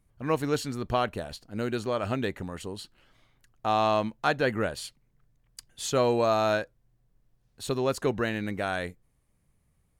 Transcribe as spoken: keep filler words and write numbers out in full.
I don't know if he listens to the podcast. I know he does a lot of Hyundai commercials. Um, I digress. So, uh, so the Let's Go Brandon and guy